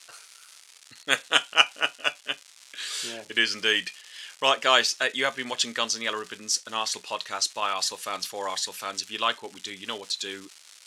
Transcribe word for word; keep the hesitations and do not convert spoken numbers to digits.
Yeah. It is indeed. Right, guys, uh, you have been watching Guns and Yellow Ribbons, an Arsenal podcast by Arsenal fans for Arsenal fans. If you like what we do, you know what to do.